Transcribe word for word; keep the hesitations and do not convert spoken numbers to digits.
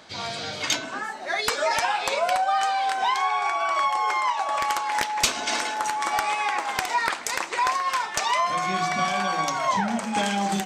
That gives Tyler a two thousand